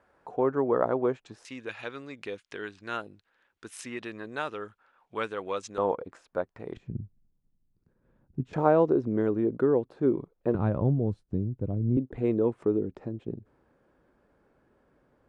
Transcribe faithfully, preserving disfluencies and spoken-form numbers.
quarter where I wish to see the heavenly gift there is none, but see it in another where there was no expectation. The child is merely a girl, too, and I almost think that I need pay no further attention.